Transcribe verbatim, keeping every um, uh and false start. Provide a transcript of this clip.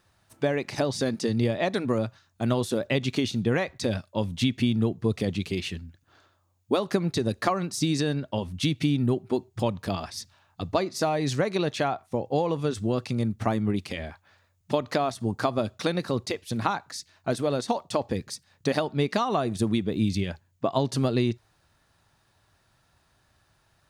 Berwick Health Centre near Edinburgh, and also Education Director of G P Notebook Education. Welcome to the current season of G P Notebook Podcast, a bite-sized regular chat for all of us working in primary care. Podcast will cover clinical tips and hacks, as well as hot topics to help make our lives a wee bit easier, but ultimately